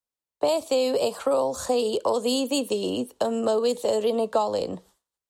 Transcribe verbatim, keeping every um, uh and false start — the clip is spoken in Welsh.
Beth yw eich rôl chi o ddydd i ddydd ym mywyd yr unigolyn?